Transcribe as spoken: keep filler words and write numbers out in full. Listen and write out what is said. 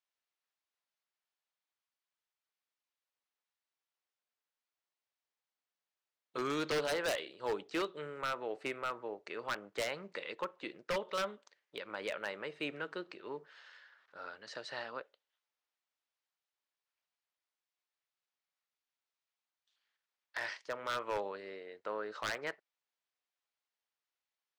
Ừ, tôi thấy vậy. Hồi trước Marvel, phim Marvel kiểu hoành tráng, kể cốt truyện tốt lắm. Dạ mà dạo này mấy phim nó cứ kiểu ờ, nó sao sao ấy. À, trong Marvel thì tôi khoái nhất